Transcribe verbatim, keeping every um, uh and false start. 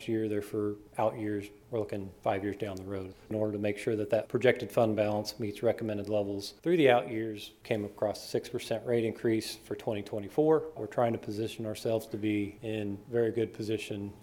year. They're for out years. We're looking five years down the road. In order to make sure that that projected fund balance meets recommended levels through the out years, came across a six percent rate increase for twenty twenty-four. We're trying to position ourselves to be in very good position